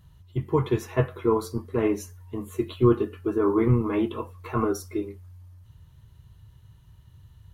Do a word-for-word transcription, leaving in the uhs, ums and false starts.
He put his head close in place and secured it with a ring made of camel skin.